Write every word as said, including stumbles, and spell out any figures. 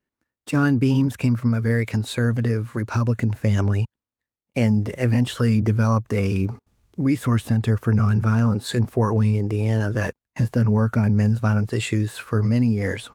John Beams came from a very conservative Republican family and eventually developed a resource center for nonviolence in Fort Wayne, Indiana that has done work on men's violence issues for many years.